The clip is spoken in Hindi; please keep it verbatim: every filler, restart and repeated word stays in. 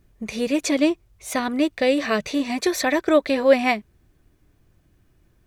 धीरे चलें। सामने कई हाथी हैं जो सड़क रोके हुए हैं।